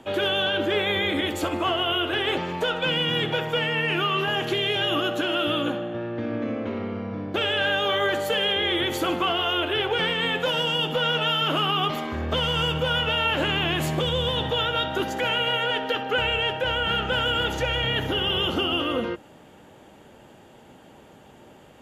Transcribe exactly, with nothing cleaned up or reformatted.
To need somebody to make me feel like you do. I'll receive somebody with open arms, open eyes, open up the sky, let the planet that I love shine through.